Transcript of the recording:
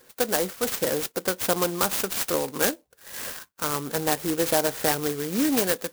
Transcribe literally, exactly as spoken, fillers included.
the knife was his, but that someone must have stolen it, um, and that he was at a family reunion at the